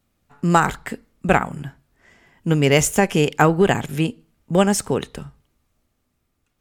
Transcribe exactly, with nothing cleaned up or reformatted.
Mark Brown. Non mi resta che augurarvi buon ascolto.